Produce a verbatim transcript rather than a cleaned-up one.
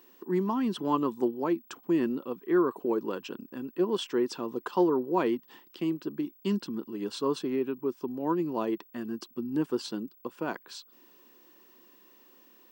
reminds one of the white twin of Iroquois legend and illustrates how the color white came to be intimately associated with the morning light and its beneficent effects.